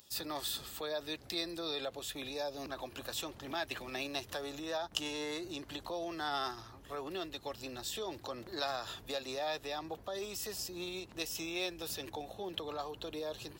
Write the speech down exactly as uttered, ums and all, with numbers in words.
Se nos fue advirtiendo de la posibilidad de una complicación climática, una inestabilidad que implicó una reunión de coordinación con las vialidades de ambos países y decidiéndose en conjunto con las autoridades argentinas